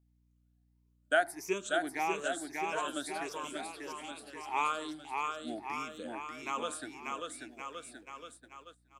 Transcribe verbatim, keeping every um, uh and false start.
That's essentially That's what God, essentially what God promised. His, promised, his, promised, his, I, I will be there. Now listen. Now listen. Now listen. Now listen. Now listen.